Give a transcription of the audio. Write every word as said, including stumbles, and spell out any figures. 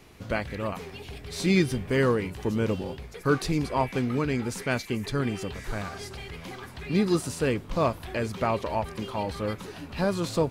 back it up. She is very formidable, her teams often winning the Smash Game tourneys of the past. Needless to say, Puff, as Bowser often calls her, has herself